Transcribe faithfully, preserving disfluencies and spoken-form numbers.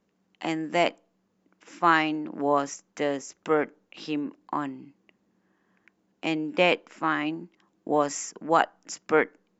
and that find was the spurred him on and that find was what spurred